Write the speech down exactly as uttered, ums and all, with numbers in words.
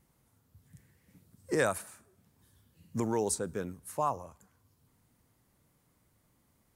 if the rules had been followed.